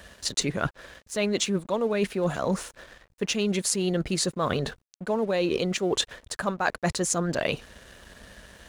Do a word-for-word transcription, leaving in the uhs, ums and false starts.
to her, saying that you have gone away for your health, for change of scene and peace of mind. Gone away, in short, to come back better some day.